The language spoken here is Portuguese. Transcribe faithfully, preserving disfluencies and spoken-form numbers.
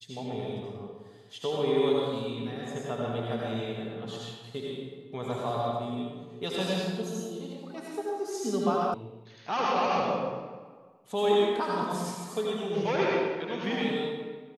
neste momento. Estou eu aqui, né, sentado na minha cadeira, acho que começar a falar comigo. E eu só digo assim, gente, por que você tá assistindo o barulho? Ah, o Carlos! Foi o Carlos. Foi? Eu não vi.